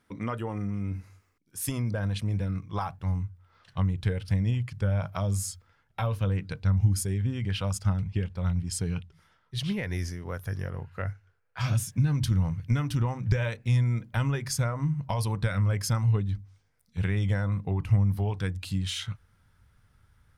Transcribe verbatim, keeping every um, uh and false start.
nagyon színben és minden látom, ami történik, de az elfelejtettem húsz évig, és aztán hirtelen visszajött. És milyen ízű volt a Nyalóka? Hát nem tudom, nem tudom, de én emlékszem, azóta emlékszem, hogy régen otthon volt egy kis